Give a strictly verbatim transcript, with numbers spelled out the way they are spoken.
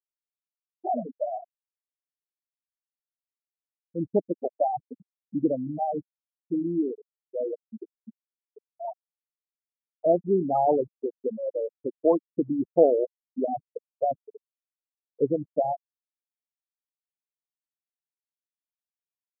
Kind of that. In typical fashion, you get a nice, clear way of understanding. Every knowledge system that purports to be whole, yet excessive, is in fact